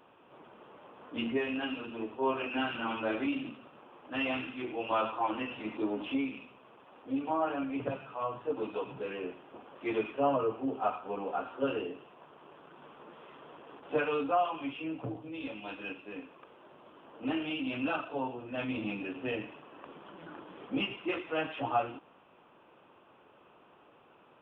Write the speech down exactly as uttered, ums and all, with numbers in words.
میترنن و دوخور نه نامبرین نه یمکی قمارخانه چیزه و چی میمارم بیتر کاسب و دختره گرفتار او اکبر و اصغره سروزا میشین کوکنی مدرسه نمینیم لخو نمینیم رسه میست یک را چهار